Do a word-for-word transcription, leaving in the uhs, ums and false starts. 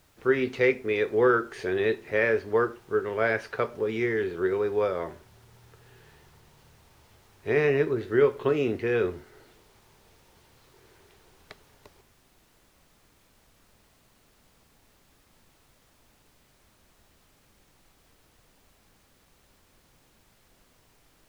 Pre-Take Me, it works, and it has worked for the last couple of years really well. And it was real clean too.